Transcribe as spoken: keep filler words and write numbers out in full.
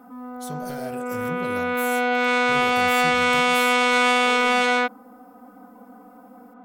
som är Rolands.